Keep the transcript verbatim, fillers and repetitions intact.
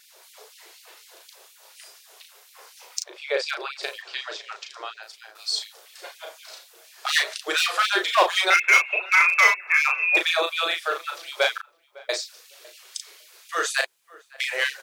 If you guys have lights on your cameras, you don't have to turn them on, that's fine. Okay, without further ado, I'll bring up the availability for the month of November. Guys, first, here.